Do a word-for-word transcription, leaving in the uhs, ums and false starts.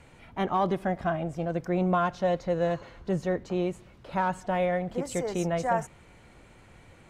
and all different kinds. You know, the green matcha to the dessert teas, cast iron keeps this your tea nice and